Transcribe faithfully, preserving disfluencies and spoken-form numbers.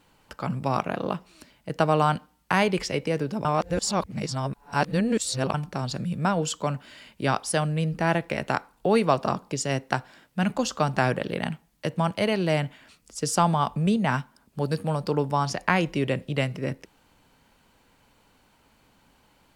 matkan varrella. Että tavallaan äidiksi ei tietyllä tavalla äidynnyssellä, tämä on se, mihin mä uskon, ja se on niin tärkeää oivaltaakin se, että mä en ole koskaan täydellinen. Että mä oon edelleen se sama minä, mutta nyt mulla on tullut vaan se äitiyden identiteetti